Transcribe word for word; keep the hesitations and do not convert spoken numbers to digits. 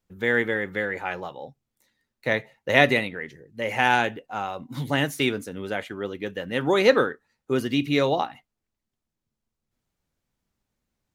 very, very, very high level. Okay. They had Danny Granger. They had um, Lance Stevenson, who was actually really good then. They had Roy Hibbert, who was a D P O Y.